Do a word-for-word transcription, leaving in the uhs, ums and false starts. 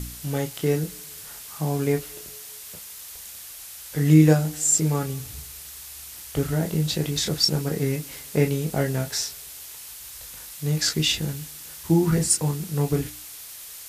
Michael Howlett, Lila Simoni. The right answer is option number A, Annie Arnax. Next question. Who has won Nobel